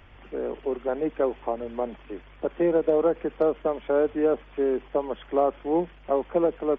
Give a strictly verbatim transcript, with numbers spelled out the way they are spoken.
ارګانیک او قانونمند شي. په تیره دوره کې تاسو هم شاید یاست چې څه مشکلات وو او کله کله